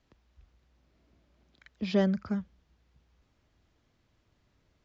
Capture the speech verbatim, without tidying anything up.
женка